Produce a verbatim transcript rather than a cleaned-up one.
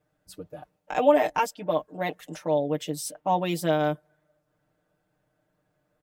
with that. I want to ask you about rent control, which is always a